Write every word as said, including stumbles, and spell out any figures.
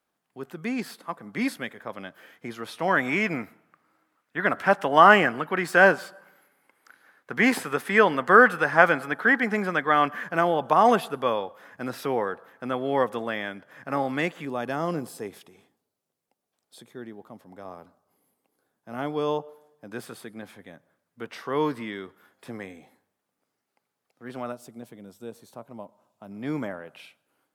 with the beast. How can beasts make a covenant? He's restoring Eden. You're going to pet the lion. Look what he says. The beasts of the field and the birds of the heavens and the creeping things on the ground, and I will abolish the bow and the sword and the war of the land, and I will make you lie down in safety. Security will come from God. And I will, and this is significant, betroth you to me. The reason why that's significant is this. He's talking about a new marriage.